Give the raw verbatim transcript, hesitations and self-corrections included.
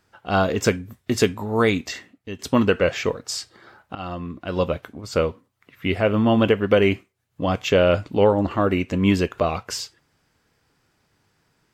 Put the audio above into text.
Uh, it's a it's a great, it's one of their best shorts. Um, I love that. So if you have a moment, everybody, watch uh, Laurel and Hardy, The Music Box.